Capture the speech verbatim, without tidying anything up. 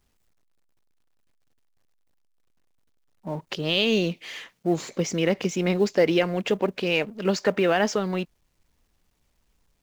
Ok, uf, pues mira que sí me gustaría mucho porque los capibaras son muy